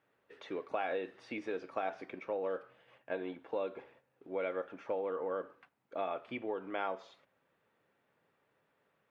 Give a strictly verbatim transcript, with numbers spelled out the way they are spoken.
to a class. It sees it as a classic controller, and then you plug whatever controller or uh, keyboard and mouse